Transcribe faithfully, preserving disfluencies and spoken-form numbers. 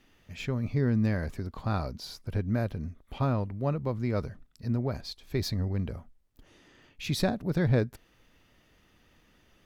showing here and there through the clouds that had met and piled one above the other in the west, facing her window. She sat with her head